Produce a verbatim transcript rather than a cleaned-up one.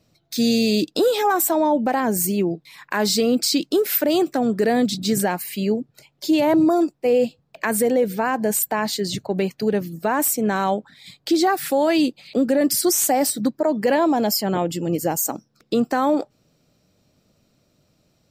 que, em relação ao Brasil, a gente enfrenta um grande desafio, que é manter as elevadas taxas de cobertura vacinal, que já foi um grande sucesso do Programa Nacional de Imunização. Então,